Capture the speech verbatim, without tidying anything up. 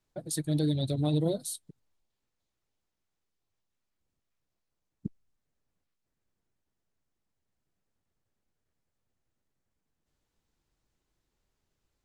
Ese cuenta que no toma drogas.